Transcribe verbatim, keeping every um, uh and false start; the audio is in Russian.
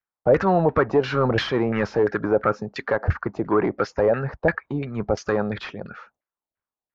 Поэтому мы поддерживаем расширение Совета Безопасности как в категории постоянных, так и непостоянных членов.